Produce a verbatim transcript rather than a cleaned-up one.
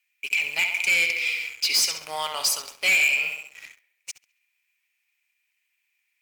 be connected to someone or something